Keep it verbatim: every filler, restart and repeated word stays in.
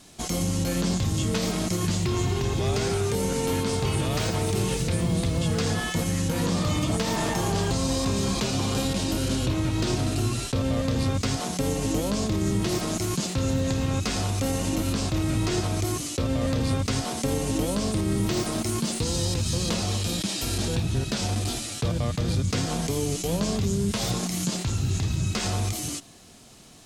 Stars in the waters.